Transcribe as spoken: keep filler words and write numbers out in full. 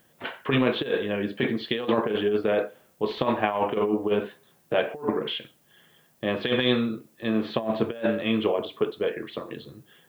pretty much it. You know, he's picking scales and arpeggios that will somehow go with that chord progression. And same thing in, in the song Tibetan Angel. I just put Tibet here for some reason.